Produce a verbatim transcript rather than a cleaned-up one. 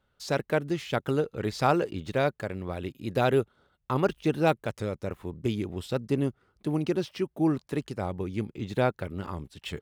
سرکردٕ شکلہٕ رسالہٕ اجرا کرن والہِ ادارٕ امر چرتا کتھا طرفہٕ بیٚیہِ وُصعت دِنہٕ تہٕ وُنکیٚنس چھِ کُل ترٛےٚ کِتابہٕ یِم اجرا کرنہٕ آمژٕ چھےٚ۔